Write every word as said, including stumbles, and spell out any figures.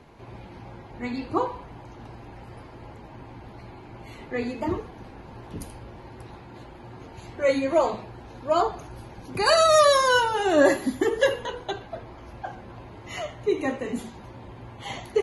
rồi gì phúc, rồi gì đấm, rồi gì roll, roll, good. Tiga tadi.